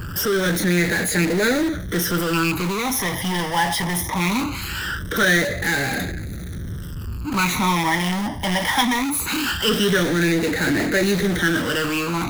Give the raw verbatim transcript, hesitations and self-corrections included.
So let's me that down below. This was a long video, so if you watch to this point, put uh, marshmallow warning in the comments if you don't want to make a comment, but you can comment whatever you want.